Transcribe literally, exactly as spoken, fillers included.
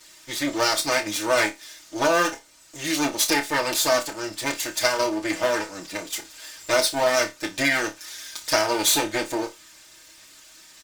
You see last night, and he's right. Lard usually will stay fairly soft at room temperature. Tallow will be hard at room temperature. That's why the deer tallow is so good for